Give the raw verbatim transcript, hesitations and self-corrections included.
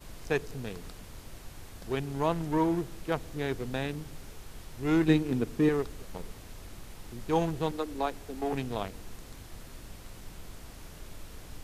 said to me, when Ron rules justly over men, ruling in the fear of God, he dawns on them like the morning light.